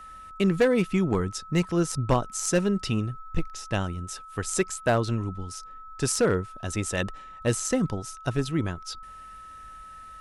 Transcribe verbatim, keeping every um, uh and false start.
In very few words, Nicholas bought seventeen picked stallions for six thousand rubles to serve, as he said, as samples of his remounts.